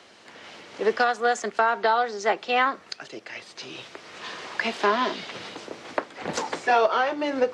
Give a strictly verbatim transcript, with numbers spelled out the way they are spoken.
If it costs less than five dollars, does that count? I'll take iced tea. Okay, fine. So I'm in the